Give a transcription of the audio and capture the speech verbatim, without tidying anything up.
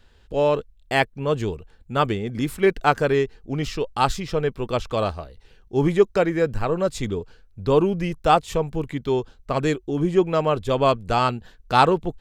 পর এক নজর নামে লিফলেট আকারে উনিশশো আশি সনে প্রকাশ করা হয়। অভিযোগকারীদের ধারণা ছিল, দরুদ ই তাজ সম্পর্কিত তাঁদের অভিযোগনামার জবাব দান কারও পক্ষে